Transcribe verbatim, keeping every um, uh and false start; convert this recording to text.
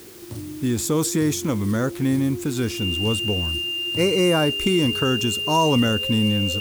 The Association of American Indian Physicians was born. A A I P encourages all American Indians